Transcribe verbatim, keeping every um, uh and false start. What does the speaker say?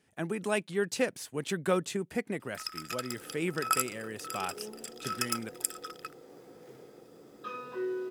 And we'd like your tips. What's your go-to picnic recipe? What are your favorite Bay Area spots to bring the...